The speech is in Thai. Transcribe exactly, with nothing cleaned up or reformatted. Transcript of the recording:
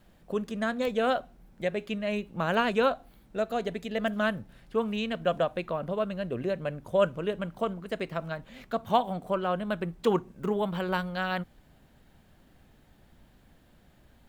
คุณกินน้ำเยอะๆอย่าไปกินไอ้หม่าล่าเยอะแล้วก็อย่าไปกินอะไรมันๆช่วงนี้เนี่ยดรอปๆไปก่อนเพราะว่าไม่งั้นเดี๋ยวเลือดมันข้นพอเลือดมันข้นมันก็จะไปทำงานกระเพาะของคนเราเนี่ยมันเป็นจุดรวมพลังงาน